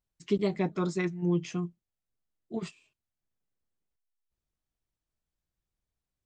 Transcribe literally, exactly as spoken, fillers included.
Es que ya catorce es mucho. Uf,